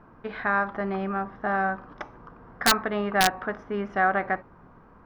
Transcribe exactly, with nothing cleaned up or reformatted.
We have the name of the company that puts these out. I got